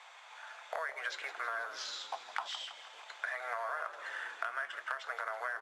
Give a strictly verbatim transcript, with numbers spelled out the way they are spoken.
Or you can just keep them as hanging all around. I'm actually personally going to wear